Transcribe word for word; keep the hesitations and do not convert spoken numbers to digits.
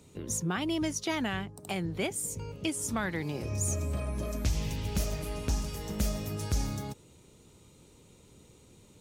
My name is Jenna, and this is Smarter News.